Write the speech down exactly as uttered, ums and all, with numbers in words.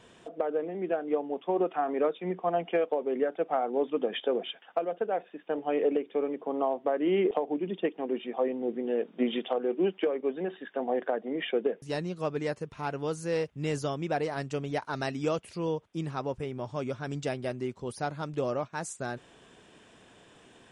بدنه میدن یا موتور رو تعمیراتی میکنن که قابلیت پرواز رو داشته باشه. البته در سیستم های الکترونیک و ناوبری تا حدودی تکنولوژی های نوین دیجیتال روز جایگزین سیستم های قدیمی شده. یعنی قابلیت پرواز نظامی برای انجام یه عملیات رو این هواپیماها یا همین جنگنده کوثر هم دارا هستن.